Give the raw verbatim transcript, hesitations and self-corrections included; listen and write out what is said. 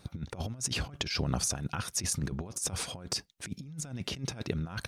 warum er sich heute schon auf seinen achtzigsten Geburtstag freut, wie ihn seine Kindheit im Nachkriegsdeutschland